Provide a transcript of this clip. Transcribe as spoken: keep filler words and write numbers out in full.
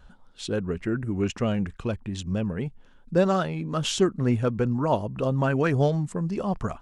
said Richard, who was trying to collect his memory. "Then I must certainly have been robbed on my way home from the opera."